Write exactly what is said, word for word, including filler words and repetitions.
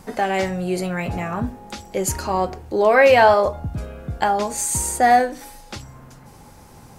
that I'm using right now is called L'Oreal Elsev